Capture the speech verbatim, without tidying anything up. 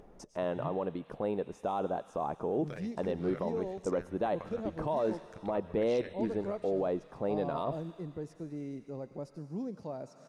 and I want to be clean at the start of that cycle and then move on with the rest of the day, because my bed isn't always clean enough. In basically the like Western ruling class,